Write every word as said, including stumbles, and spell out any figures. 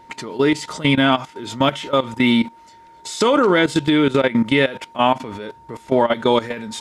to at least clean off as much of the soda residue as I can get off of it before I go ahead and